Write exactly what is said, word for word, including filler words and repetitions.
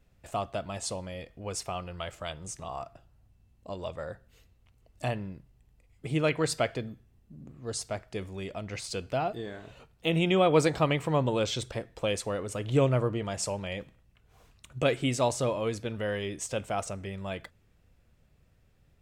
I thought that my soulmate was found in my friends, not a lover. And he like respected, respectively understood that. Yeah. And he knew I wasn't coming from a malicious p- place where it was like, you'll never be my soulmate. But he's also always been very steadfast on being like,